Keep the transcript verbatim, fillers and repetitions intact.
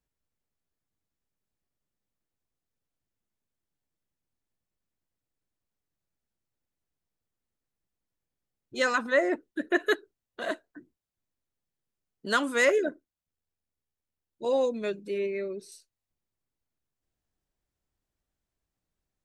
E ela veio? Não veio? Oh, meu Deus.